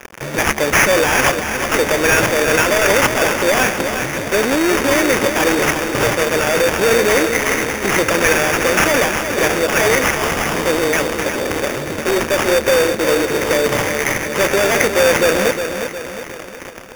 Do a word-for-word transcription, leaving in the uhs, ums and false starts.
las consolas que como los ordenadores actuales. Los niños ven ese cariño. Los ordenadores vuelven y se comen a las consolas. Las mujeres terminamos. Y esto ha sido todo el siglo dieciséis. Recuerda que puedes ver